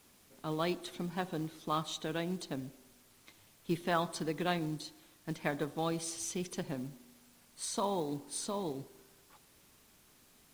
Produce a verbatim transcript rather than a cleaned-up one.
A light from heaven flashed around him. He fell to the ground and heard a voice say to him, "Saul, Saul,